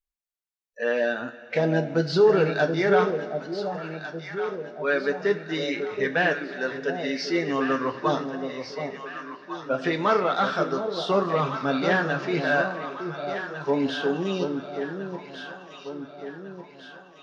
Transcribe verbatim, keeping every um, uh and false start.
كانت بتزور الأديرة وبتدي هبات للقديسين وللرهبان. ففي مرة أخذت سرة مليانة فيها خمسمائة